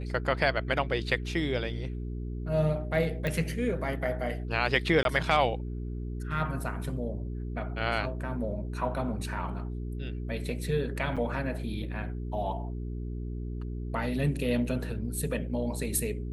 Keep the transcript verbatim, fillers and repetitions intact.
ก็ก็แค่แบบไม่ต้องไปเช็คชื่ออะไรอย่างงี้เออไปไปเช็คชื่อไปไปไปนะเช็คชื่อแล้วไม่เข้าข้ามมันสามชั่วโมงแบบอ่เข้าาเก้าโมงเข้าเก้าโมงเช้าเนาะอืมไปเช็คชื่อเก้าโมงห้านาทีอ่ะออกไปเล่นเกมจนถึงสิบเอ็ดโมงสี่สิบ